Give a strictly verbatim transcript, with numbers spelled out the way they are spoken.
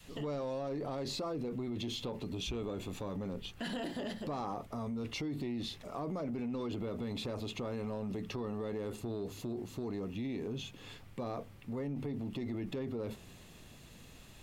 Well, I, I say that we were just stopped at the servo for five minutes. But um, the truth is, I've made a bit of noise about being South Australian on Victorian radio for forty odd years. But when people dig a bit deeper, they